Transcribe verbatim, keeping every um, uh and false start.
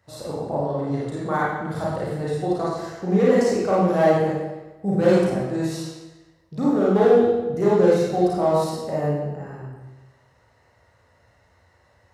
Dat is ook op andere manieren natuurlijk, maar nu gaat het even in deze podcast. Hoe meer mensen ik kan bereiken, hoe beter. Dus doe me een lol, deel deze podcast en uh,